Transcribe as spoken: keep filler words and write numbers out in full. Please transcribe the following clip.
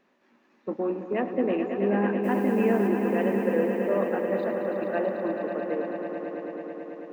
Su publicidad televisiva ha tendido a vincular el producto a playas tropicales con cocotero.